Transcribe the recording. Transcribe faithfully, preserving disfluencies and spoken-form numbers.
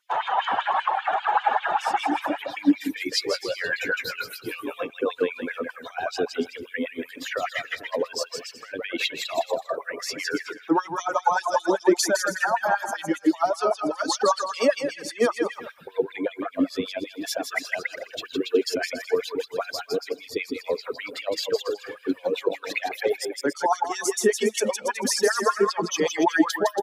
see what you face here in terms of, you know, like building their classes and brand new construction as well as renovations to all of our rinks here. The Rhode Island Olympic Center now has a new plaza, a restaurant, and museum. We're opening up our museum in December seventh, which is really exciting for us. We're class with the museum as well as our retail store, as well as Rollers Cafes. The clock is ticking to opening ceremonies on January twelfth.